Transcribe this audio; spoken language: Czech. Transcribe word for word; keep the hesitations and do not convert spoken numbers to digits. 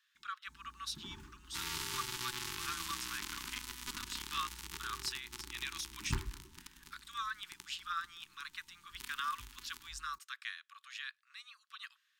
Pravděpodobností budu muset opakovat odhadovat své kroky, například v rámci změny rozpočtu. Aktuální využívání marketingových kanálů potřebuji znát také, protože není úplně